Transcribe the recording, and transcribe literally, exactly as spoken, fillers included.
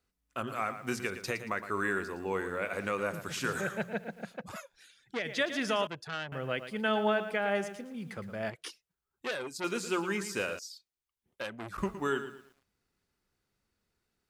I'm, I'm, this is going to take my career as a lawyer. I, I know that for sure. Yeah, judges all the time are like, you know what, guys, can we come back? Yeah, so this is a recess, and we, we're